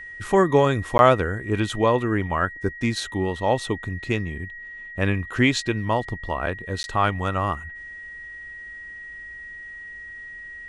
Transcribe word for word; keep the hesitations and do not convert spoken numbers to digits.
Before going farther, it is well to remark that these schools also continued and increased and multiplied as time went on.